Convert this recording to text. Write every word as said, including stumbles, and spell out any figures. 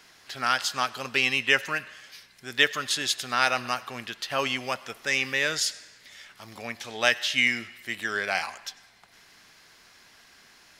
Tonight's not going to be any different. The difference is tonight I'm not going to tell you what the theme is. I'm going to let you figure it out.